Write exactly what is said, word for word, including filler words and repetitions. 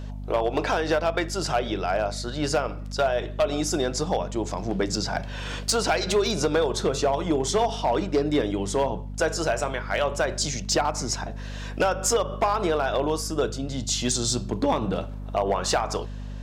啊，我们看一下它被制裁以来啊，实际上在二零一四年之后啊，就反复被制裁，制裁就一直没有撤销，有时候好一点点，有时候在制裁上面还要再继续加制裁。那这八年来，俄罗斯的经济其实是不断的啊往下走。